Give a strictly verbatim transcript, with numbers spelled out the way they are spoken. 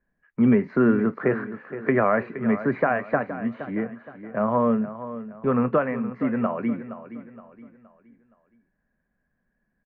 你每次陪陪小孩，每次下下几局棋，然后又能锻炼自己的脑力。